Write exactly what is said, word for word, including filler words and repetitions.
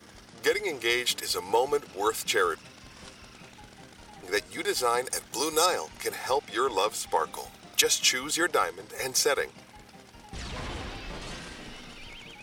Getting engaged is a moment worth cherishing that you design at Blue Nile can help your love sparkle. Just choose your diamond and setting.